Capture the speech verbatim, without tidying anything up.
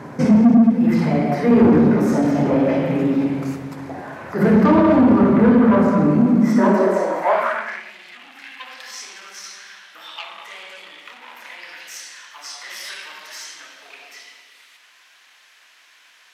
heeft hij tweehonderd procent gelijk gekregen. De vertolking door Björn stelt met zijn vijf singles nog altijd in het boek of records als beste korte single ooit.